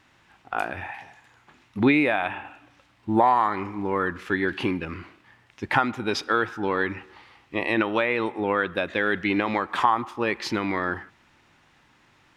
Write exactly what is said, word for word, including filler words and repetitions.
Uh, we uh, long, Lord, for your kingdom to come to this earth, Lord, in, in a way, Lord, that there would be no more conflicts, no more